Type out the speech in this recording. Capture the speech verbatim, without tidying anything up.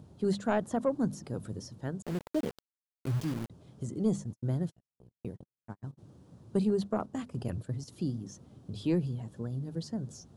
He was tried several months ago for this offense and acquitted. Indeed, his innocence manifestly appeared at the trial. But he was brought back again for his fees, and here he hath lain ever since.